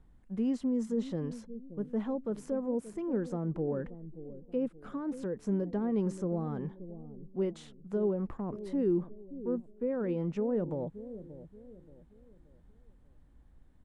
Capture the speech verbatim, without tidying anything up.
These musicians, with the help of several singers on board, gave concerts in the dining salon, which, though impromptu, were very enjoyable.